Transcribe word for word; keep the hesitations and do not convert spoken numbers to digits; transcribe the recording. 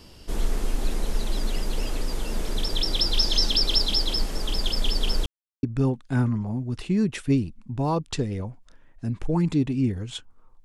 Built animal with huge feet, bobtail, and pointed ears